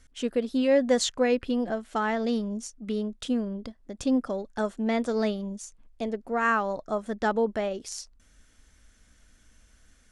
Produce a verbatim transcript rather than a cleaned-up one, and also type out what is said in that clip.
She could hear the scraping of violins being tuned, the tinkle of mandolins, and the growl of the double bass.